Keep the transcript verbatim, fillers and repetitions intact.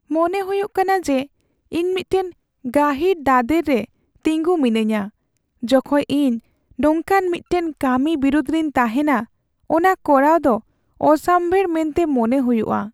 ᱢᱚᱱᱮ ᱦᱩᱭᱩᱜ ᱠᱟᱱᱟ ᱡᱮ ᱤᱧ ᱢᱤᱫᱴᱟᱝ ᱜᱟᱹᱦᱤᱨ ᱫᱟᱫᱮᱨ ᱨᱮ ᱛᱤᱸᱜᱩ ᱢᱤᱱᱟᱹᱧᱟ ᱡᱚᱠᱷᱮᱡ ᱤᱧ ᱱᱚᱝᱠᱟᱱ ᱢᱤᱫᱴᱟᱝ ᱠᱟᱹᱢᱤ ᱵᱤᱨᱩᱫᱷ ᱨᱮᱧ ᱛᱟᱦᱮᱱᱟ ᱚᱱᱟ ᱠᱚᱨᱟᱣ ᱫᱚ ᱚᱥᱟᱢᱵᱷᱮᱲ ᱢᱮᱱᱛᱮ ᱢᱚᱱᱮ ᱦᱩᱭᱩᱜᱼᱟ ᱾